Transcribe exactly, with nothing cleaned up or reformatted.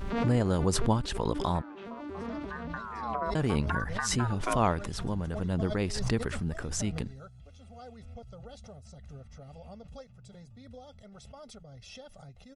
Layla was watchful of Alma, studying her, see how far this woman of another race differed from the Kosekin. Which is why we've put the restaurant sector of travel on the plate for today's B Block, and we're sponsored by Chef I Q.